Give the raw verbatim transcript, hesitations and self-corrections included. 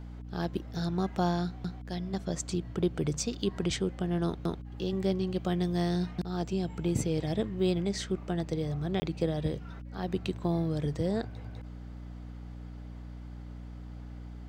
ஆபி ஆமாப்பா, கண்ணை ஃபர்ஸ்ட் இப்படி பிடிச்சு இப்படி ஷூட் பண்ணணும். எங்க நீங்க பண்ணுங்க. ஆதியும் அப்படியே செய்யறாரு. வேணும்னு ஷூட் பண்ண தெரியாத மாதிரி நடிக்கிறாரு. ஆபிக்கு கோவம் வருது.